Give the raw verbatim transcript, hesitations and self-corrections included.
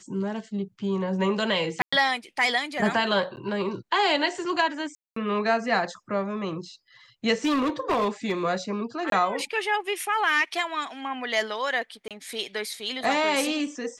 não era Filipinas, na Indonésia. Tailândia, Tailândia Na não? Tailândia. na In- É, nesses lugares assim, no lugar asiático, provavelmente. E assim, muito bom o filme, eu achei muito Ah, legal. acho que eu já ouvi falar que é uma, uma mulher loura que tem fi- dois filhos, uma coisa É assim. isso, esse